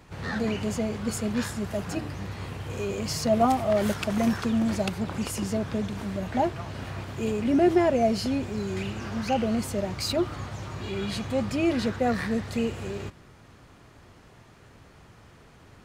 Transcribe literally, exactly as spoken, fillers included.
des, des, des services étatiques et selon euh, le problème que nous avons précisé auprès du gouverneur. Et lui-même a réagi et nous a donné ses réactions. Et je peux dire, je peux avouer que